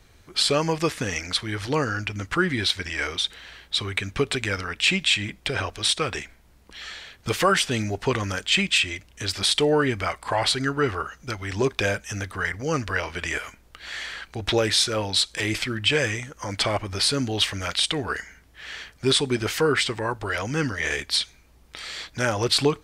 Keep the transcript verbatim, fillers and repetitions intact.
some of the things we have learned in the previous videos so we can put together a cheat sheet to help us study. The first thing we'll put on that cheat sheet is the story about crossing a river that we looked at in the grade one Braille video. We'll place cells A through J on top of the symbols from that story. This will be the first of our Braille memory aids. Now let's look